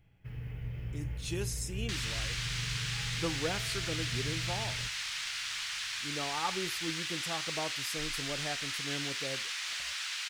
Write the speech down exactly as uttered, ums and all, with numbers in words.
It just seems like the refs are going to get involved. You know, obviously you can talk about the Saints and what happened to them with that